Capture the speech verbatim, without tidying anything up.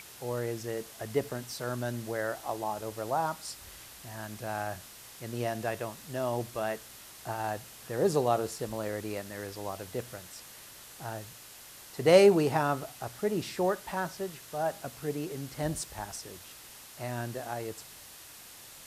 or is it a different sermon where a lot overlaps? And uh, in the end, I don't know, but uh, there is a lot of similarity and there is a lot of difference. Uh, today we have a pretty short passage, but a pretty intense passage. And uh, it's